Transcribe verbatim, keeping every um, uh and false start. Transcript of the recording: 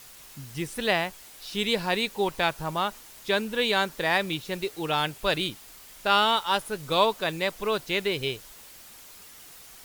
जिसलै श्रीहरिकोटा थमां चंद्रयान त्रै मिशन दी उड़ान भरी तां अस गौह् कन्नै भरोचे दे हे।